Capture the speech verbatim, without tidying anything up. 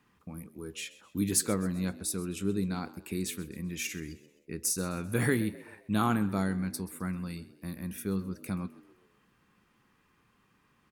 point, which we discover in the episode is really not the case for the industry. It's uh, very non-environmental friendly and, and filled with chemical